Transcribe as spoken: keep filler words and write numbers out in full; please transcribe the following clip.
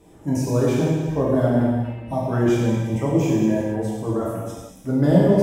Installation, programming, operation, and troubleshooting manuals were referenced. The manuals